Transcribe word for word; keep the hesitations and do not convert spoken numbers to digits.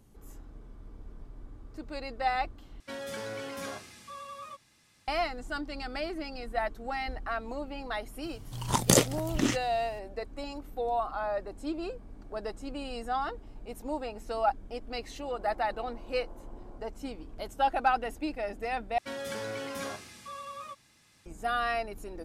to put it back. And something amazing is that when I'm moving my seat, it moves the, the thing for uh, the T V. When the T V is on, it's moving, so it makes sure that I don't hit the T V. Let's talk about the speakers. They're very design. It's in the